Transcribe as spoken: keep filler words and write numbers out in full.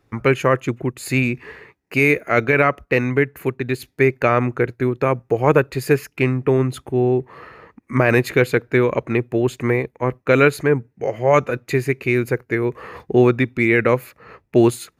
example shot you could see कि अगर आप टेन बिट फुटेज पे काम करते हो तो आप बहुत अच्छे से स्किन टोन्स को मैनेज कर सकते हो अपने पोस्ट में, और कलर्स में बहुत अच्छे से खेल सकते हो over the period of post